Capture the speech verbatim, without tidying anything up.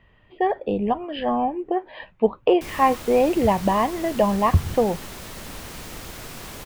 et l'enjambe pour écraser la balle dans l'arceau.